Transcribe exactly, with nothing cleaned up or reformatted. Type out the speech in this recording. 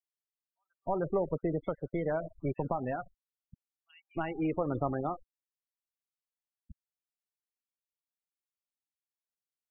Alle slår på side førtifire i kompendiet. Nei, i formelsamlingen.